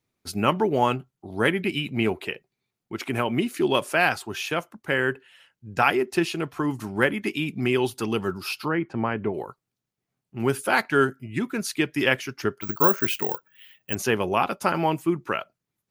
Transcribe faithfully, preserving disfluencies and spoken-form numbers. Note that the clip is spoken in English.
number one ready-to-eat meal kit, which can help me fuel up fast with chef-prepared, dietitian-approved, ready-to-eat meals delivered straight to my door. And with Factor, you can skip the extra trip to the grocery store and save a lot of time on food prep.